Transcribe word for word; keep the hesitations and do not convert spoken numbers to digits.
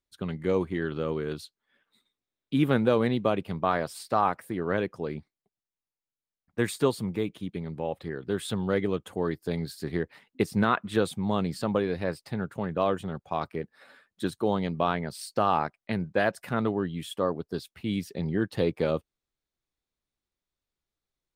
is going to go here, though, is even though anybody can buy a stock theoretically, there's still some gatekeeping involved here. There's some regulatory things to here. It's not just money. Somebody that has ten or twenty dollars in their pocket just going and buying a stock. And that's kind of where you start with this piece and your take of,